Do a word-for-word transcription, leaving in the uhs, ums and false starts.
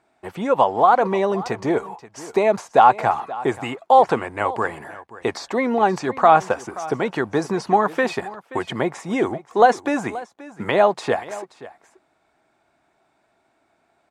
If you have a lot of mailing to do, Stamps dot com is the ultimate no-brainer. It streamlines your processes to make your business more efficient, which makes you less busy. Mail checks,